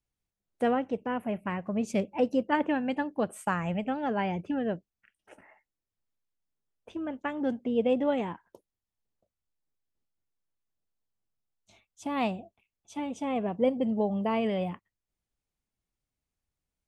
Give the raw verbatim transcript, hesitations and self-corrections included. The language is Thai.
จะว่ากีตาร์ไฟฟ้าก็ไม่เฉยไอ้กีตาร์ที่มันไม่ต้องกดสายไม่ต้องอะไรอ่ะที่มันแบบที่มันตั้งดนตรีได้ด้วยอ่ะใช่ใช่ใช่แบบเล่นเป็นวงได้เลยอ่ะ